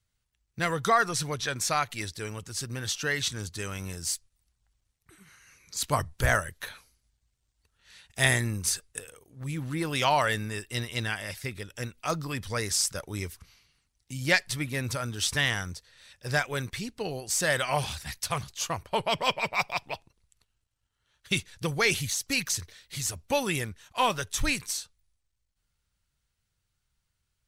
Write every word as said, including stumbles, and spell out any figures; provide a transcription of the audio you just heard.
Now, regardless of what Jen Psaki is doing, what this administration is doing is it's barbaric. And we really are in, the, in, in I think, an, an ugly place that we have yet to begin to understand that when people said, oh, that Donald Trump, he, the way he speaks, and he's a bully, and, oh, the tweets.